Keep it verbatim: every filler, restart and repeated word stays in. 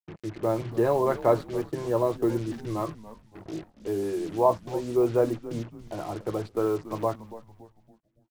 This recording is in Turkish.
Çünkü ben genel olarak karşımdakinin yalan söylediğini düşünmem. Ee, bu aslında iyi bir özellik değil. Yani arkadaşlar arasında bak